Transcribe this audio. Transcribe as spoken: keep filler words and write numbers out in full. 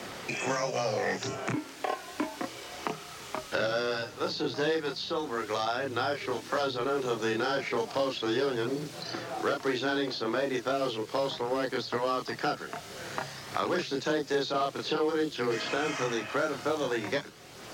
Grow old. Uh, this is David Silverglide, National President of the National Postal Union, representing some eighty thousand postal workers throughout the country. I wish to take this opportunity to extend to the credibility